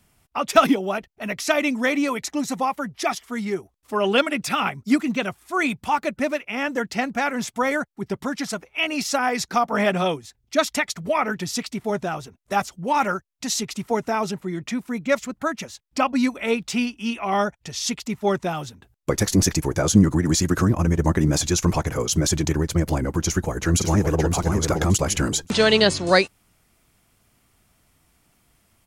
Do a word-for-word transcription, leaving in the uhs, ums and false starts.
I'll tell you what, an exciting radio-exclusive offer just for you. For a limited time, you can get a free Pocket Pivot and their ten-pattern sprayer with the purchase of any size Copperhead hose. Just text WATER to sixty-four thousand. That's WATER to sixty-four thousand for your two free gifts with purchase. W A T E R to sixty-four thousand. By texting sixty-four thousand, you agree to receive recurring automated marketing messages from Pocket Hose. Message and data rates may apply. No purchase required. Terms apply. Available on pocket hose dot com slash terms. Joining us right